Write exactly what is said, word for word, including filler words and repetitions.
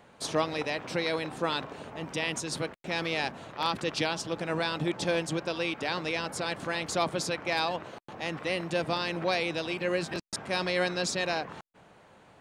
Strongly that trio in front, and dances for Camia after just looking around who turns with the lead. Down the outside, Frank's Officer Gal, and then Divine Way. The leader is Camia in the centre.